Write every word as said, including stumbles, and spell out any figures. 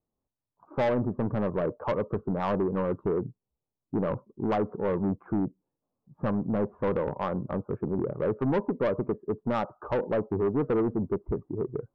fall into some kind of like cult of personality in order to, you know, like or retweet some nice photo on, on social media, right? For most people, I think it's it's not cult-like behavior, but it is addictive behavior.